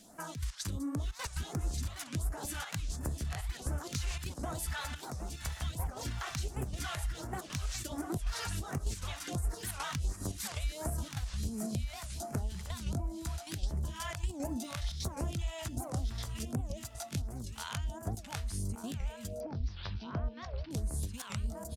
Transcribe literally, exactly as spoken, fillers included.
Что можно сказать? Это очередной скандал. Очередной скандал. Что можно с вами не сказать? Один дождь мне нужен. Отпусти, отпусти.